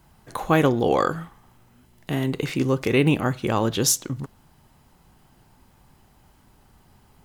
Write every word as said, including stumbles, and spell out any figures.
quite a lore. And if you look at any archaeologist,